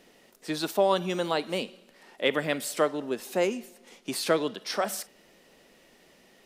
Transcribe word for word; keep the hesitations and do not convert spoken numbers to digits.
He was a fallen human like me. Abraham struggled with faith. He struggled to trust.